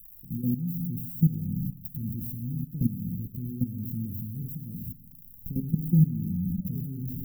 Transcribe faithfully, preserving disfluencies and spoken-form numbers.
One is solemn and defiant pride that they led from the high tower toward the throne room to hold